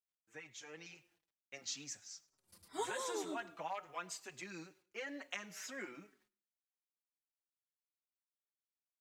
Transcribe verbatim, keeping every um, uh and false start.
their journey in Jesus. This is what God wants to do in and through